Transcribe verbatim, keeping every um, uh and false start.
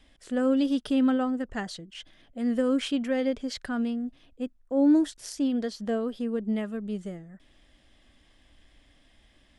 Slowly he came along the passage, and though she dreaded his coming, it almost seemed as though he would never be there.